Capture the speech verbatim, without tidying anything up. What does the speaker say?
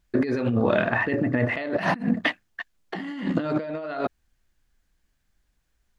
جزم وحالتنا كانت حاله. لما كنا نقعد على